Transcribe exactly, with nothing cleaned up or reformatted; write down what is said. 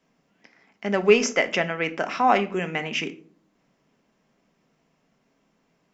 And the waste that generated, how are you going to manage it?